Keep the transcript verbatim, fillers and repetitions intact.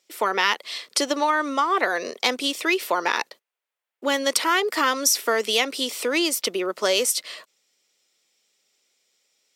format to the more modern M P three format. When the time comes for the M P threes to be replaced,